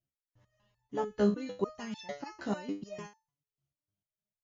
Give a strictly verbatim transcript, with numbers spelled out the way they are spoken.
Lòng từ bi của ta sẽ phát khởi và